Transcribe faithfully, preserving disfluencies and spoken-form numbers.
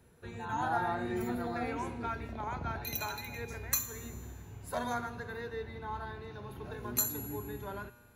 ओम काली महाकाली काली के परमेश्वरी सर्वानंद करे देवी नारायणी नमस्तुते माता चिंतपूर्णी ज्वाला